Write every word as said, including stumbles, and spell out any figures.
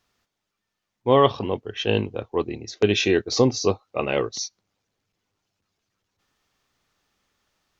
Murach an obair sin bheadh rudaí níos faide siar go suntasach gan amhras.